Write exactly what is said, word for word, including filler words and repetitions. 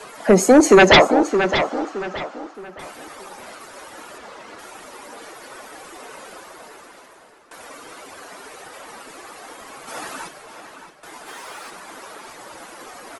很新奇的角度。